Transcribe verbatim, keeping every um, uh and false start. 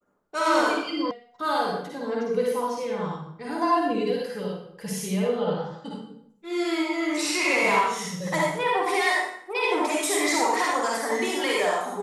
嗯，怕这个男主被发现了，然后那个女的可可邪恶了。嗯嗯，是这样。呃，对，那部片那部片确实是我看过的很另类的恐怖